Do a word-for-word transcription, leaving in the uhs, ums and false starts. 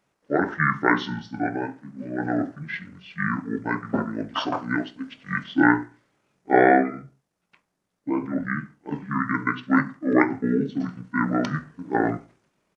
Or a few faces that I know, people I know are finishing this year, or maybe moving on to something else next year. So, um, glad you're here. I'll be here again next week. I'll wait the ball so we can farewell you. Um,